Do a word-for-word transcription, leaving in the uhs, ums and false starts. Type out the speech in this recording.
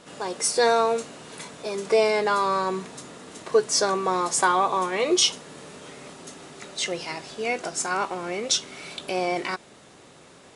like so, and then um, put some uh, sour orange, which we have here, the sour orange, and I